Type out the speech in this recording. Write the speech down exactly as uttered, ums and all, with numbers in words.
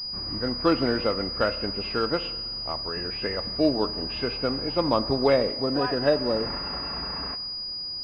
Even prisoners have been pressed into service. Operators say a full working system is a month away. We're making headway.